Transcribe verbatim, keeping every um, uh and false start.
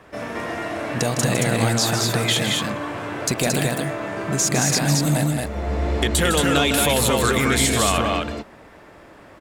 Delta, Delta Airlines, Airlines Foundation. Foundation. Together, Together, the sky's, the sky's no limit. limit. Eternal, Eternal night, night falls over Innistrad.